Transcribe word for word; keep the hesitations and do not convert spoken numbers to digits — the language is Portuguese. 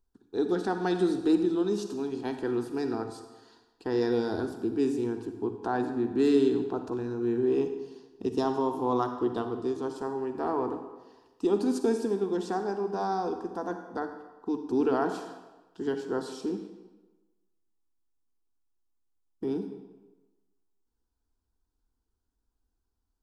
Eu gostava mais dos Baby Looney Tunes, né? Que eram os menores. Que aí eram os bebezinhos, tipo o Tais bebê, o Patolino bebê. E tinha a vovó lá que cuidava deles, eu achava muito da hora. Tinha outras coisas também que eu gostava, era o da, que tá da, da cultura, eu acho. Tu já chegou a assistir? Sim.